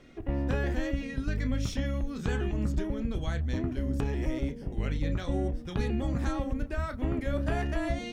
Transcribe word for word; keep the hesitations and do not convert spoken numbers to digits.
Hey, hey, look at my shoes. Everyone's doing the white man blues. Hey, hey, what do you know? The wind won't howl and the dog won't go. Hey, hey.